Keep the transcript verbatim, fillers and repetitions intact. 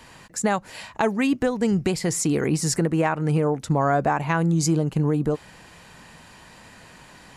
Now, a Rebuilding Better series is going to be out in the Herald tomorrow about how New Zealand can rebuild.